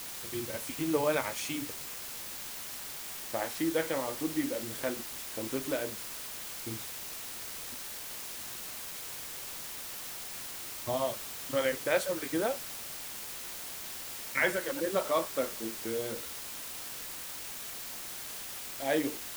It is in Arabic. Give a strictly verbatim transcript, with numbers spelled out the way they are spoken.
بيبقى فيه اللي هو العشي ده. العشي ده كان على طول بيبقى ابن خالتي، كان طفل قد اه ما لعبتهاش قبل كده. عايز اكمل لك اكتر. كنت ايوه